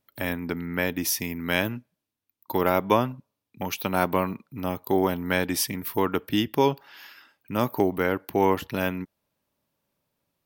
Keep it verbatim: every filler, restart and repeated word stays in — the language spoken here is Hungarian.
and the Medicine Man korábban, mostanában Nako and Medicine for the People, Nako Bear Portland